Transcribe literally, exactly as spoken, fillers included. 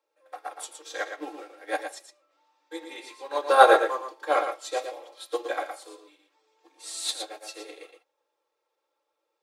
cazzo serve a nulla, ragazzi. Quindi si può notare quanto caro sia sto cazzo di quiz, ragazzi.